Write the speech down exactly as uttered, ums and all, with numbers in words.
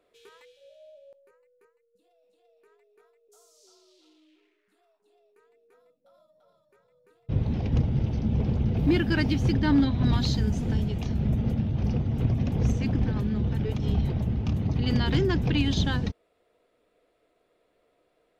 В Миргороде всегда много машин стоит. Всегда много людей. Или на рынок приезжают.